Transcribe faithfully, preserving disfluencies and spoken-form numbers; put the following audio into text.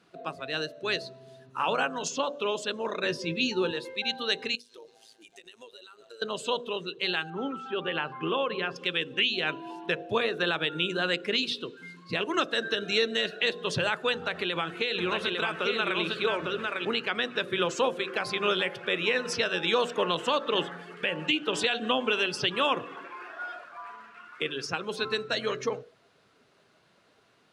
pasaría después. Ahora nosotros hemos recibido el Espíritu de Cristo y tenemos delante de nosotros el anuncio de las glorias que vendrían después de la venida de Cristo. Si alguno está entendiendo esto, se da cuenta que el Evangelio no se trata de una religión únicamente filosófica, sino de la experiencia de Dios con nosotros. Bendito sea el nombre del Señor. En el Salmo setenta y ocho,